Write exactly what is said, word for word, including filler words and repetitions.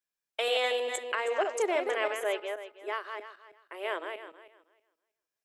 And I looked at him and I was like, yeah, I, I am.